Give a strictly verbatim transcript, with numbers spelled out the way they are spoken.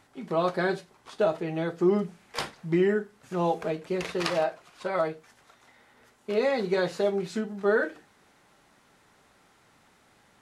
You put all kinds of stuff in there, food, beer. No, wait, can't say that. Sorry. Yeah, you got a seventy Superbird.